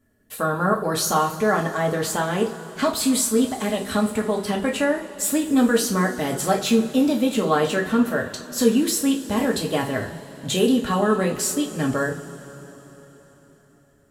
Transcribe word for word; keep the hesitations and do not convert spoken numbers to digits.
Firmer or softer on either side helps you sleep at a comfortable temperature. Sleep Number smart beds let you individualize your comfort, so you sleep better together. J D Power ranks Sleep Number